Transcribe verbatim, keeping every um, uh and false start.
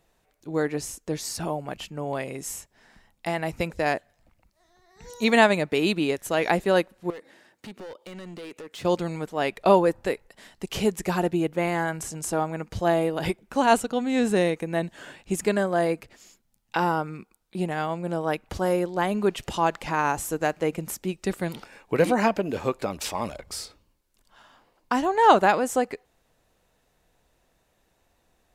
we're just, there's so much noise. And I think that even having a baby, it's like, I feel like we're, people inundate their children with like, oh, it, the the kid's got to be advanced, and so I'm going to play like classical music, and then he's going to like, um, you know, I'm going to like play language podcasts so that they can speak different. Whatever y- happened to Hooked on Phonics? I don't know. That was like